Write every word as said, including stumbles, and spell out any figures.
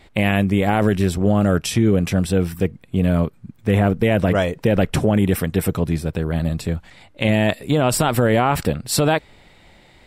and the average is one or two in terms of the, you know, they have they had like right. they had like twenty different difficulties that they ran into, and you know, it's not very often. So that